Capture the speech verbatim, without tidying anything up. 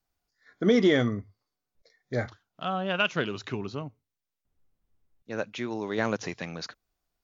The Medium. Yeah. Oh, uh, yeah, that trailer was cool as well. Yeah, that dual reality thing was